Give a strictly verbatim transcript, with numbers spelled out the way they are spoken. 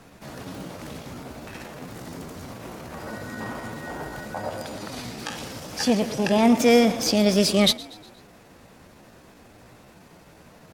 senhor Presidente, senhoras e senhores